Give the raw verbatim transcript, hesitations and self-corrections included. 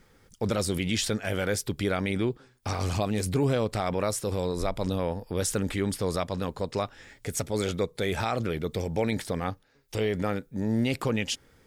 Odrazu vidíš ten Everest, tú pyramídu a hlavne z druhého tábora, z toho západného Western Cumbe, z toho západného kotla, keď sa pozrieš do tej Hardway, do toho Boningtona, to je jedna nekonečná